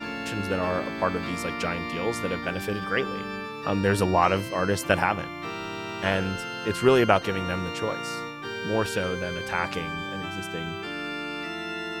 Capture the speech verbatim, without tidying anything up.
that are a part of these like giant deals that have benefited greatly. Um, there's a lot of artists that haven't. And it's really about giving them the choice, more so than attacking an existing